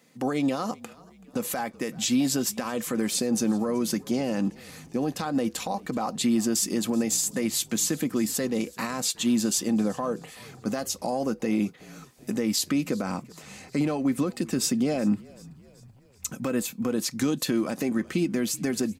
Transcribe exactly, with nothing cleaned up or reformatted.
bring up the fact that Jesus died for their sins and rose again. The only time they talk about Jesus is when they they specifically say they asked Jesus into their heart, but that's all that they they speak about. And, you know, we've looked at this again, but it's but it's good to, I think, repeat. There's there's a